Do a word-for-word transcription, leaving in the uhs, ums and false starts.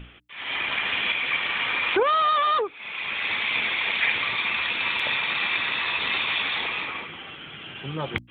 존나